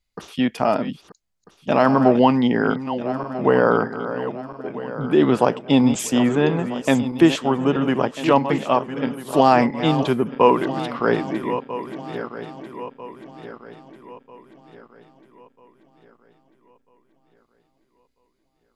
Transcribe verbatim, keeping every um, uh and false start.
a few times. And I remember one year where it was like in season and fish were literally like jumping up and flying into the boat. It was crazy.